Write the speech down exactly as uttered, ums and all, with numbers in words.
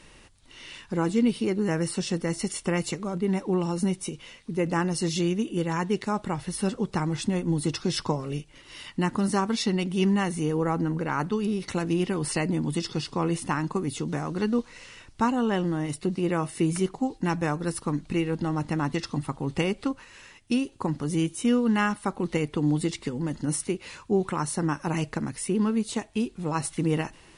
Rođen je hiljadu devetsto šezdeset treće. godine u Loznici, gde danas živi i radi kao profesor u tamošnjoj muzičkoj školi. Nakon završene gimnazije u rodnom gradu i klavira u Srednjoj muzičkoj školi Stanković u Beogradu, paralelno je studirao fiziku na Beogradskom prirodno-matematičkom fakultetu i kompoziciju na Fakultetu muzičke umetnosti u klasama Rajka Maksimovića i Vlastimira